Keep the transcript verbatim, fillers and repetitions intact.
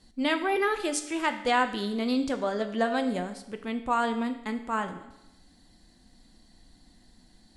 Never in our history had there been an interval of eleven years between Parliament and Parliament.